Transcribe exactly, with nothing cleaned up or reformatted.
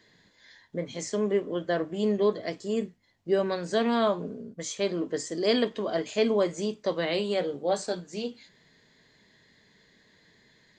بنحسهم بيبقوا ضاربين دول اكيد، بيبقى منظرها مش حلو. بس اللي هي اللي بتبقى الحلوة دي الطبيعية الوسط دي